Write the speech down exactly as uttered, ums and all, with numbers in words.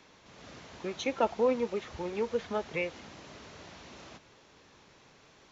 Включи какую-нибудь хуйню посмотреть.